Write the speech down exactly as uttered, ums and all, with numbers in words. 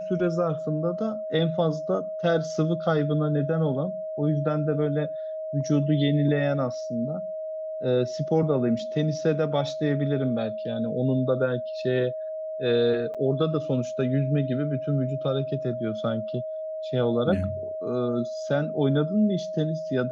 süre zarfında da en fazla ter sıvı kaybına neden olan, o yüzden de böyle vücudu yenileyen aslında e, spor dalıymış. Tenise de başlayabilirim belki, yani onun da belki şeye e, orada da sonuçta yüzme gibi bütün vücut hareket ediyor sanki şey olarak. Hmm. E, sen oynadın mı hiç tenis ya da